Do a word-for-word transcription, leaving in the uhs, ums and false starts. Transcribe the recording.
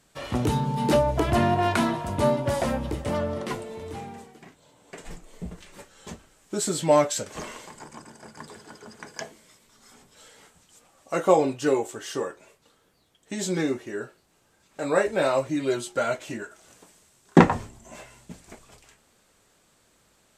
This is Moxon. I call him Joe for short. He's new here, and right now he lives back here.